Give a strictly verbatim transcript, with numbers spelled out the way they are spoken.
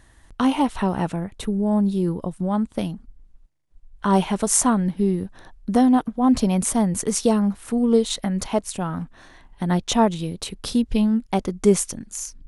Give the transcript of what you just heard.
I have, however, to warn you of one thing. I have a son who, though not wanting in sense, is young, foolish, and headstrong, and I charge you to keep him at a distance.